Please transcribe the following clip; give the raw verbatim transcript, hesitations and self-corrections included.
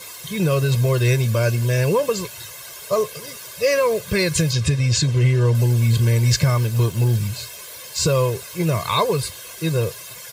You know this more than anybody, man. When was uh, they don't pay attention to these superhero movies, man, these comic book movies. So, you know, I was in a